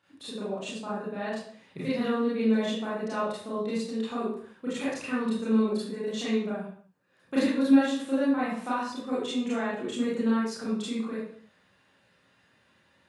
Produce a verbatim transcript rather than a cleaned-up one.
to the watchers by the bed, if it had only been measured by the doubtful, distant hope which kept count of the moments within the chamber. But it was measured for them by a fast approaching dread which made the nights come too quick.